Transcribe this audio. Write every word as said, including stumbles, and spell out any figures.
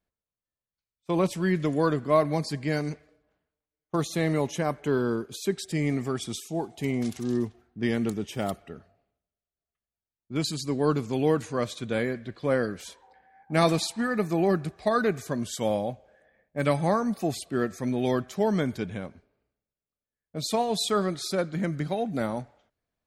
So let's read the Word of God once again. First Samuel chapter sixteen, verses fourteen through the end of the chapter. This is the word of the Lord for us today. It declares, "Now the Spirit of the Lord departed from Saul, and a harmful spirit from the Lord tormented him. And Saul's servants said to him, Behold now,